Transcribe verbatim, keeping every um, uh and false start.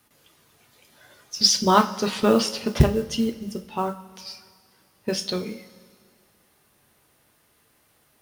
This marked the first fatality in the park's history.